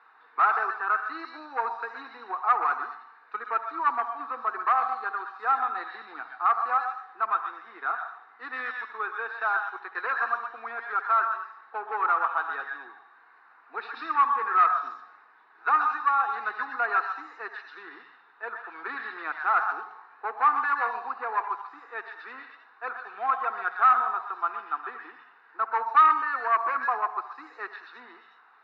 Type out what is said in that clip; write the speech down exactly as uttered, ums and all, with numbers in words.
Baada ya utaratibu wa usaili wa awali, tulipatiwa mafunzo mbalimbali yanayohusiana na elimu ya afya na mazingira ili kutuwezesha kutekeleza majukumu yetu ya kazi kwa ubora wa hali ya juu. Mheshimiwa mgeni rasmi, Zanzibar ina jumla ya C H V elfu mbili mia tatu, kwa upande wa Unguja wako C H V elfu moja mia tano na themanini na mbili na kwa upande wa Pemba wako C H V